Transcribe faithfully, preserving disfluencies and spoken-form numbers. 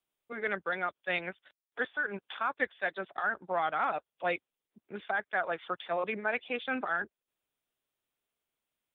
we're going to bring up things. There's certain topics that just aren't brought up, like the fact that like fertility medications aren't